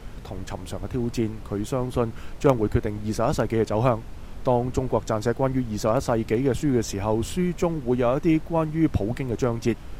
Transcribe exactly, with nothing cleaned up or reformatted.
同尋常嘅挑戰，佢相信將會決定二十一世紀嘅走向。當中國撰寫關於二十一世紀嘅書嘅時候，書中會有一啲關於普京嘅章節。